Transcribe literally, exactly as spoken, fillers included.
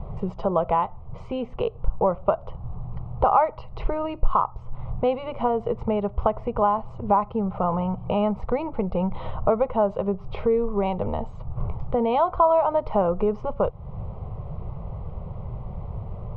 is to look at seascape or foot. The art truly pops, maybe because it's made of plexiglass, vacuum foaming, and screen printing, or because of its true randomness. The nail color on the toe gives the foot